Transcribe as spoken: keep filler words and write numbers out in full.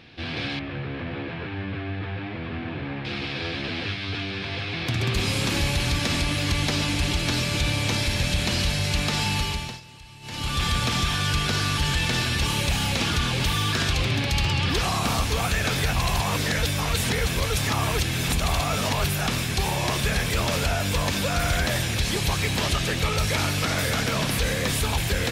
Take a look at me and you'll see something.